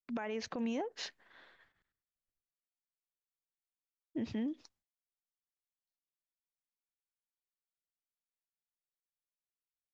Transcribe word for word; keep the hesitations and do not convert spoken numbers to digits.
varias comidas. Ujú.